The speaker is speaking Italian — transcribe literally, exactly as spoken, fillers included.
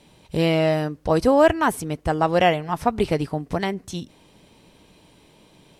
E poi torna, si mette a lavorare in una fabbrica di componenti